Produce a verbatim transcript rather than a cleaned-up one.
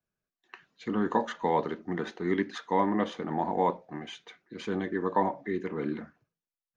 Seal oli kaks kaadrit, milles ta jõlitas kaamerasse enne mahavaatamist ja see nägi väga veider välja.